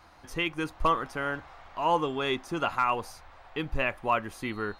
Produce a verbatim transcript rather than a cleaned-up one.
Take this punt return all the way to the house. Impact wide receiver.